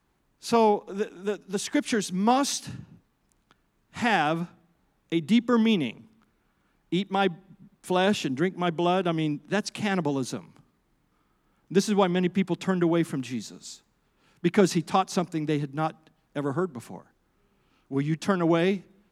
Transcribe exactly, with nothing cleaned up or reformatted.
So the, the, the scriptures must have a deeper meaning. Eat my flesh and drink my blood. I mean, that's cannibalism. This is why many people turned away from Jesus, because he taught something they had not ever heard before. Will you turn away